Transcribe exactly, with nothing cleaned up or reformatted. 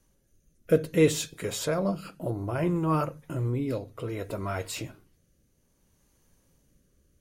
It is gesellich om mei-inoar in miel klear te meitsjen.